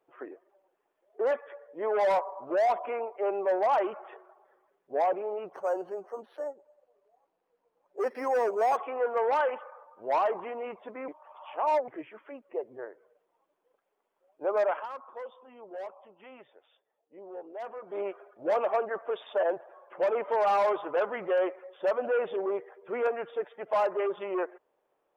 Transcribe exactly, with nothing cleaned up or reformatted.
for you. If you are walking in the light, why do you need cleansing from sin? If you are walking in the light, why do you need to be showered? Because your feet get dirty. No matter how closely you walk to Jesus, you will never be one hundred percent twenty-four hours of every day, seven days a week, three hundred sixty-five days a year.